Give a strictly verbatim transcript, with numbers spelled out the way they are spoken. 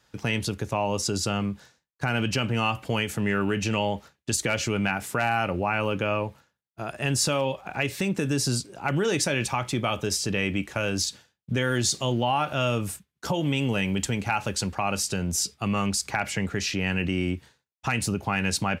claims of Catholicism, kind of a jumping off point from your original discussion with Matt Fradd a while ago. Uh, and so I think that this is, I'm really excited to talk to you about this today because there's a lot of commingling between Catholics and Protestants amongst Capturing Christianity, Pints with Aquinas, my